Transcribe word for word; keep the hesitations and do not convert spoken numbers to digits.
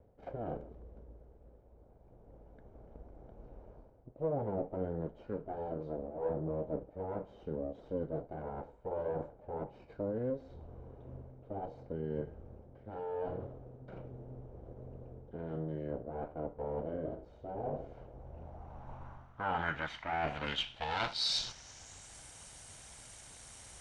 Upon opening the two bags of removable parts, you will see that there are five parts trays, plus the pad and the rocker body itself. How to dispose of these parts.